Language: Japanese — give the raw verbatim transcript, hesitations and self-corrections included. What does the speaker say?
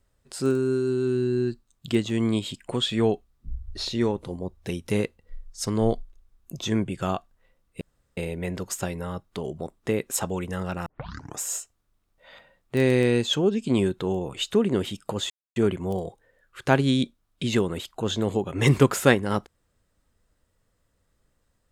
つ下旬に引っ越しをしようと思っていて、その準備が、えー、めんどくさいなと思ってサボりながらいます。で、正直に言うと、一人の引っ越しよりも二人以上の引っ越しの方がめんどくさいな